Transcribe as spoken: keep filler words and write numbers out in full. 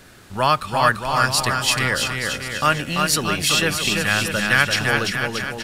rock-hard plastic chair, uneasily shifting as the natural